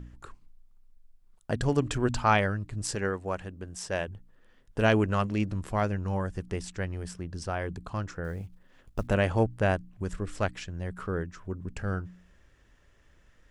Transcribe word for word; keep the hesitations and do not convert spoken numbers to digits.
I told them to retire and consider of what had been said, that I would not lead them farther north if they strenuously desired the contrary, but that I hoped that, with reflection, their courage would return.